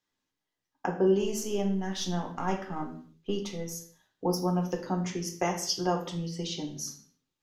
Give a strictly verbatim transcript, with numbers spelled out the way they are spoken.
A Belizean national icon, Peters was one of the country's best-loved musicians.